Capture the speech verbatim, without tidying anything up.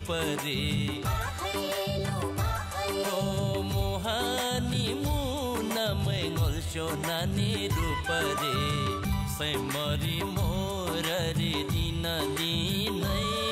परे ओ मोहानी मुना mangle सोनानी रूपरे summary मोर रे दिन दिन